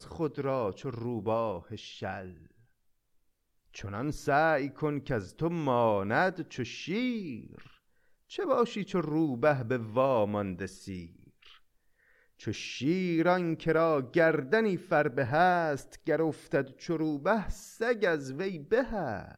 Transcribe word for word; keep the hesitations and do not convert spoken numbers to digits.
خود را چو روباه شل. چنان سعی کن کز تو ماند چو شیر، چه باشی چو روبه به وامانده سیر. چو شیر آن که را گردنی فربه است، گر افتد چو روبه سگ از وی به است.